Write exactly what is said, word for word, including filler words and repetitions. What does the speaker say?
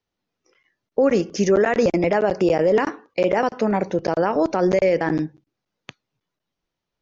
Hori kirolarien erabakia dela erabat onartuta dago taldeetan.